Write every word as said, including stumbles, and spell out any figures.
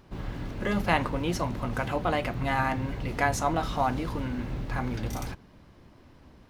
เรื่องแฟนคุณนี่ส่งผลกระทบอะไรกับงานหรือการซ้อมละครที่คุณทำอยู่หรือเปล่าครับ